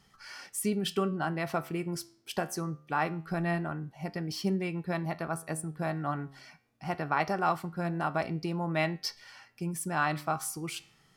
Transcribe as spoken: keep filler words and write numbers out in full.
sieben Stunden an der Verpflegungsstation bleiben können und hätte mich hinlegen können, hätte was essen können und hätte weiterlaufen können. Aber in dem Moment ging es mir einfach so